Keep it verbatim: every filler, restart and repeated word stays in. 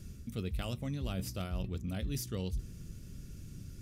For the California lifestyle with nightly strolls